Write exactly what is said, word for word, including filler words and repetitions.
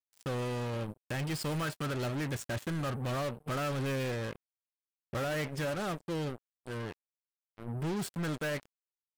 तो thank you so much for the lovely discussion. और बड़ा बड़ा मुझे बड़ा एक जो है ना आपको बूस्ट मिलता है